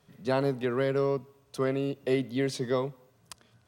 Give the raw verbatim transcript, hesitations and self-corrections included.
Janet Guerrero twenty-eight years ago.